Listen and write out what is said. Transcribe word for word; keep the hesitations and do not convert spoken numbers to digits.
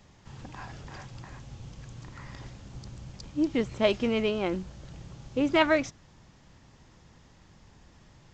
He's just taking it in. He's never